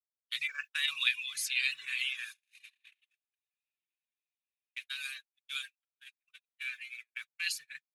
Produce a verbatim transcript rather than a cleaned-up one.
Jadi rasanya mau emosi aja, iya. Kita tujuan dari refresh ya.